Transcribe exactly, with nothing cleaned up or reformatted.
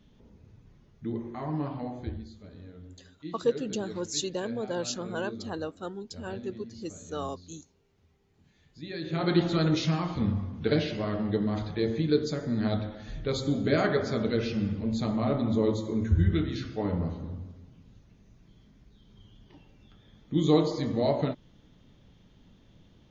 آخه تو جهاز چیدن مادر شوهرم کلافمون کرده بود حسابی. Siehe, ich habe dich zu einem scharfen Dreschwagen gemacht, der viele Zacken hat, dass du Berge zerdreschen und zermalmen sollst und Hügel wie Spreu machen. Du sollst sie worfeln